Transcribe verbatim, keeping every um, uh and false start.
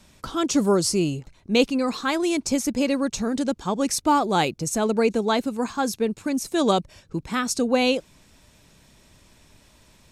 Controversy, making her highly anticipated return to the public spotlight to celebrate the life of her husband, Prince Philip, who passed away